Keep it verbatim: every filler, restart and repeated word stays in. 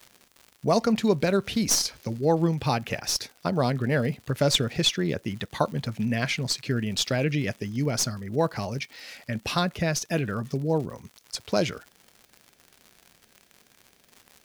Welcome to A Better Peace, the War Room podcast. I'm Ron Graneri, professor of history at the Department of National Security and Strategy at the U S Army War College and podcast editor of The War Room. It's a pleasure.